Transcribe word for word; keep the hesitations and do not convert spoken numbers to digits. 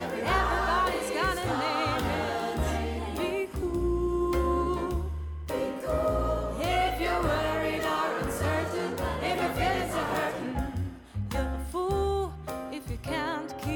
Everybody's got a name. Be cool. Be cool. If you're worried or uncertain, if you're feeling so hurting, you're a fool if you can't keep